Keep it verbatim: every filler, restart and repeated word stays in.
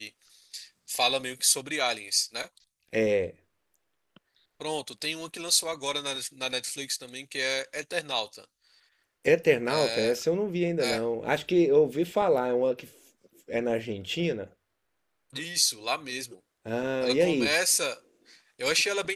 fala meio que sobre aliens, né? É. Pronto, tem uma que lançou agora na, na Netflix também, que é Eternauta. Eternauta, É, essa eu não vi ainda é, não. Acho que eu ouvi falar, é uma que f- é na Argentina. isso, lá mesmo. Ah, Ela e aí? começa. Eu achei ela bem